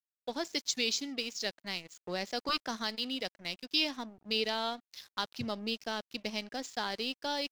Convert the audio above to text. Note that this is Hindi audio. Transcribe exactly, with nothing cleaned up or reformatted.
बहुत सिचुएशन बेस्ड रखना है इसको, ऐसा कोई कहानी नहीं रखना है, क्योंकि ये हम मेरा, आपकी मम्मी का, आपकी बहन का, सारे का एक